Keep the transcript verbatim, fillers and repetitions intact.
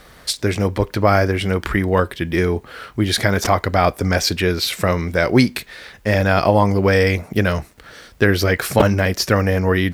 There's no book to buy. There's no pre-work to do. We just kind of talk about the messages from that week. And uh, along the way, you know, there's like fun nights thrown in where you